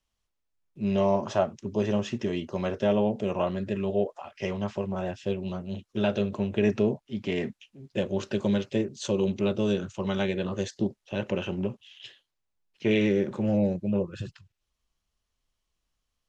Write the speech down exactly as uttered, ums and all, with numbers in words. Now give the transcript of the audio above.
No, o sea, tú puedes ir a un sitio y comerte algo, pero realmente luego a- que hay una forma de hacer una- un plato en concreto y que te guste comerte solo un plato de la forma en la que te lo haces tú, ¿sabes? Por ejemplo, que, ¿cómo, cómo lo ves esto?